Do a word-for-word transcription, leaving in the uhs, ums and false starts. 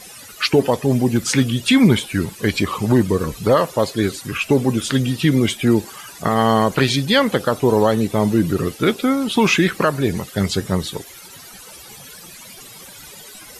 Что потом будет с легитимностью этих выборов, да, впоследствии, что будет с легитимностью а, президента, которого они там выберут, это, слушай, их проблема, в конце концов.